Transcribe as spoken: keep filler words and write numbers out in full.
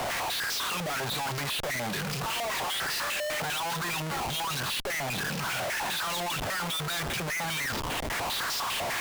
Somebody's gonna be standing. And I want to be the one that's standing. I don't want to turn my back to the enemy.